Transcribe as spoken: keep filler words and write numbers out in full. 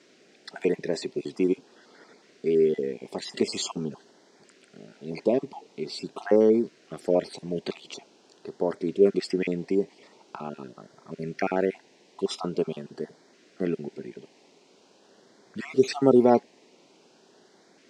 avere interessi positivi e far sì che si sommino nel tempo e si crei una forza motrice che porti i tuoi investimenti a aumentare costantemente nel lungo periodo. Direi che siamo arrivati